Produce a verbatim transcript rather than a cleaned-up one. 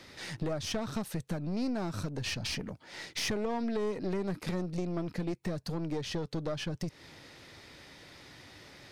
להשחף את הנינה החדשה שלו. שלום ללנה קרנדלין, מנכ"לית תיאטרון גשר, תודה שאת